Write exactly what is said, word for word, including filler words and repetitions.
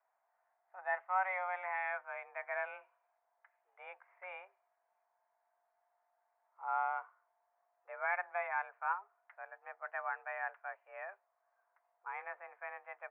So therefore you will have integral dx uh, divided by alpha. So let me put a one by alpha here, minus infinity to